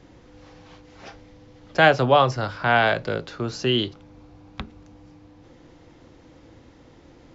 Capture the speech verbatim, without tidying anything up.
That once had to see.